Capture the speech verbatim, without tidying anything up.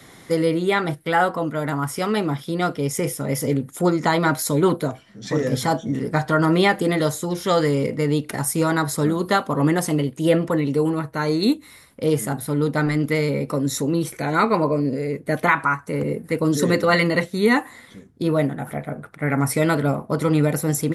hotelería mezclado con programación, me imagino que es eso, es el full time absoluto, Sí, porque es, ya gastronomía tiene lo suyo de dedicación absoluta, por lo menos en el tiempo en el que uno está ahí, es sí, absolutamente consumista, ¿no? Como con- eh, te atrapa, te, te consume toda sí, la energía, sí. y bueno, la pro- programación otro, otro universo en sí